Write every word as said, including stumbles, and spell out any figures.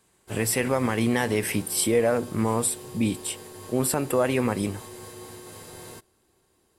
Reserva marina de Fitzgerald Moss Beach, un santuario marino.